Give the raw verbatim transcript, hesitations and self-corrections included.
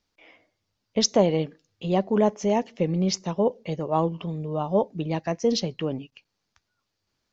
Ezta ere, eiakulatzeak feministago edo ahaldunduago bilakatzen zaituenik.